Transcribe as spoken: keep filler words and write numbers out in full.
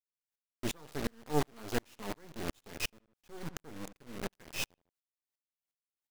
resulting in an organizational radio station to improve communication.